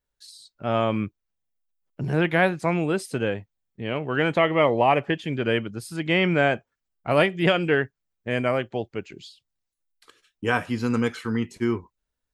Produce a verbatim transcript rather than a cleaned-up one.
Um, another guy that's on the list today. You know, we're going to talk about a lot of pitching today, but this is a game that I like the under, and I like both pitchers. Yeah, he's in the mix for me too.